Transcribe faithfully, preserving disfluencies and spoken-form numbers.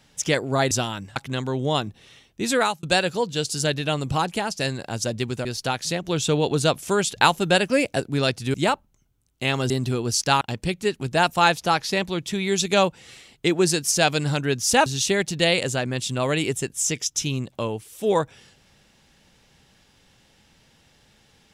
Let's get right on. Stock number one. These are alphabetical, just as I did on the podcast and as I did with our stock sampler. So what was up first alphabetically? We like to do, yep, Amazon into it with stock. I picked it with that five stock sampler two years ago. It was at seven hundred seven dollars a share today. As I mentioned already, it's at sixteen oh four.